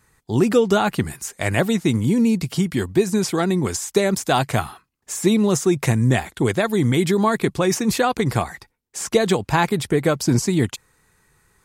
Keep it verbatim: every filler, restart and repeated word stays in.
Legal documents and everything you need to keep your business running with Stamps dot com. Seamlessly connect with every major marketplace and shopping cart. Schedule package pickups and see your...